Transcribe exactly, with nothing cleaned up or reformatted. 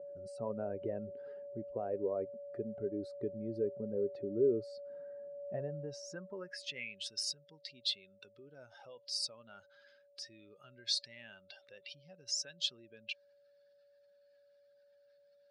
And Sona again replied, well, I couldn't produce good music when they were too loose. And in this simple exchange, this simple teaching, the Buddha helped Sona to understand that he had essentially been